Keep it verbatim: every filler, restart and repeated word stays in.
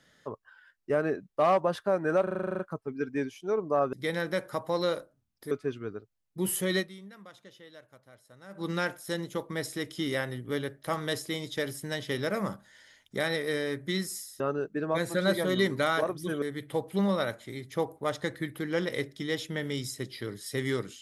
Tamam. Yani daha başka neler katabilir diye düşünüyorum daha Genelde kapalı te- tecrübelerim. bu söylediğinden başka şeyler katar sana. Bunlar senin çok mesleki yani böyle tam mesleğin içerisinden şeyler ama yani e, biz Yani benim ben aklıma bir sana şey söyleyeyim gelmiyor. Var mı daha bu senin bir toplum olarak şey, çok başka kültürlerle etkileşmemeyi seçiyoruz, seviyoruz.